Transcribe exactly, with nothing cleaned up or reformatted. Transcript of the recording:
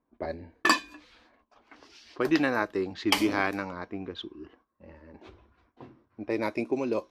pan. Pwede na nating silbihan ng ating gasol. Ayan. Hintayin natin kumulo.